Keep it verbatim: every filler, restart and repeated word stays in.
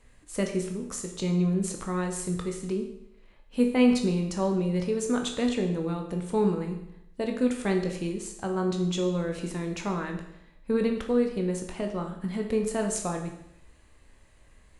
said his looks of genuine surprised simplicity. He thanked me and told me that he was much better in the world than formerly, that a good friend of his, a London jeweller of his own tribe, who had employed him as a pedlar and had been satisfied with